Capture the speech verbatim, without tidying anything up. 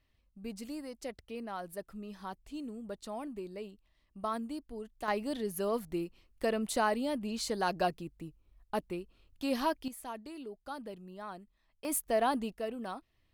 ਬਿਜਲੀ ਦੇ ਝਟਕੇ ਨਾਲ ਜ਼ਖ਼ਮੀ ਹਾਥੀ ਨੂੰ ਬਚਾਉਣ ਦੇ ਲਈ ਬਾਂਦੀਪੁਰ ਟਾਈਗਰ ਰਿਜ਼ਰਵ ਦੇ ਕਰਮਚਾਰੀਆਂ ਦੀ ਸ਼ਲਾਘਾ ਕੀਤੀ ਅਤੇ ਕਿਹਾ ਕਿ ਸਾਡੇ ਲੋਕਾਂ ਦਰਮਿਆਨ ਇਸ ਤਰ੍ਹਾਂ ਦੀ ਕਰੂਣਾ